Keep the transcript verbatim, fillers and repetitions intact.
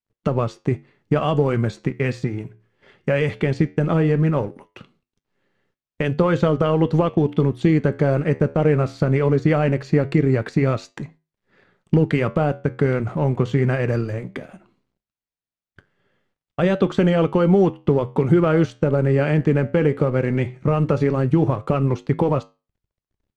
luotettavasti ja avoimesti esiin, ja ehkä en sitten aiemmin ollut. En toisaalta ollut vakuuttunut siitäkään, että tarinassani olisi aineksia kirjaksi asti. Lukija päättäköön, onko siinä edelleenkään. Ajatukseni alkoi muuttua, kun hyvä ystäväni ja entinen pelikaverini Rantasilan Juha kannusti kovasti